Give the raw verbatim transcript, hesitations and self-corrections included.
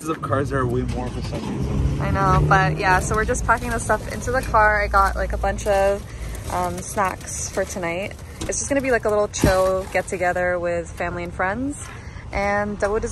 of cars are way more for some reason. I know, but yeah, so we're just packing the stuff into the car. I got like a bunch of um, snacks for tonight. It's just gonna be like a little chill get together with family and friends. And Dawood is